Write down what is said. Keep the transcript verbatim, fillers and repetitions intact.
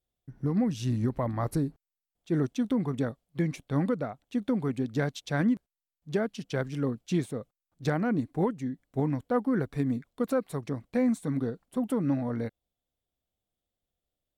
lomo ji yopa matse chilo chikton gobja dunchu tongoda chikton gobja jachi chani jachi chabjilo jiso janani poju bono tagu la pemi kotsap sokjong teng somge sokjo nongole